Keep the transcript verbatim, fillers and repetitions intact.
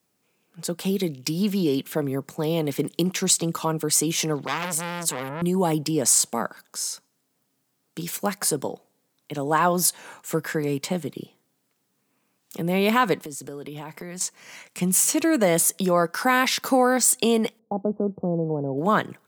It's okay to deviate from your plan if an interesting conversation arises or a new idea sparks. Be flexible. It allows for creativity. And there you have it, visibility hackers. Consider this your crash course in Episode Planning one oh one.